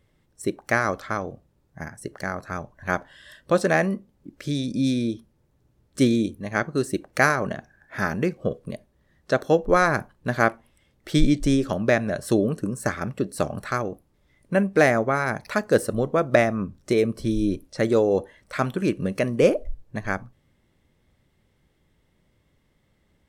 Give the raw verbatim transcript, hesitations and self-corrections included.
สิบเก้าเท่าอ่าสิบเก้าเท่านะครับเพราะฉะนั้น พี อี จี นะครับก็คือสิบเก้าเนี่ยหารด้วยหกเนี่ยจะพบว่านะครับ พี อี จี ของแบมเนี่ยสูงถึง สามจุดสอง เท่านั่นแปลว่าถ้าเกิดสมมุติว่าแบม เจ เอ็ม ที ชโยทำธุรกิจเหมือนกันเดะนะครับ